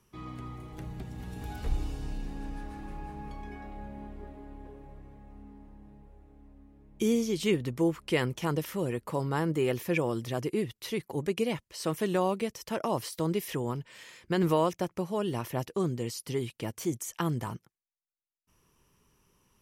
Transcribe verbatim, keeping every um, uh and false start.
I ljudboken kan det förekomma en del föråldrade uttryck och begrepp som förlaget tar avstånd ifrån men valt att behålla för att understryka tidsandan.